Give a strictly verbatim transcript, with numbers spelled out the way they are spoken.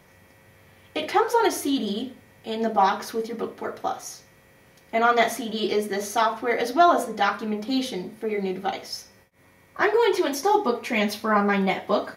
It comes on a C D in the box with your Bookport Plus. And on that C D is this software as well as the documentation for your new device. I'm going to install BookTransfer on my netbook,